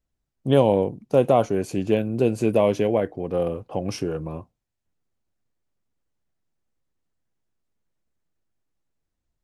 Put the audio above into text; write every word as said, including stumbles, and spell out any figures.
你有在大学期间认识到一些外国的同学吗？